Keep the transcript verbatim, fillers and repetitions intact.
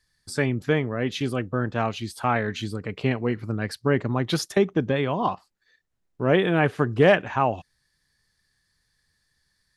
Same thing, right? She's like burnt out. She's tired. She's like, I can't wait for the next break. I'm like, just take the day off. Right. And I forget how